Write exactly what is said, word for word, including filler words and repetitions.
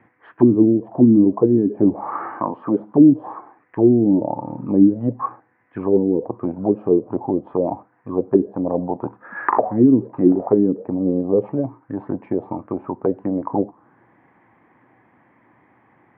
Использовал скульную рукоятью свистул, то на изгиб тяжеловато, то есть больше приходится запястьем работать. Вееровские рукоятки мне не зашли, если честно, то есть вот такими круг.